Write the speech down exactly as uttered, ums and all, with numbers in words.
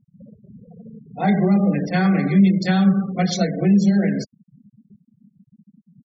I grew up in a town, a Union town, much like Windsor, and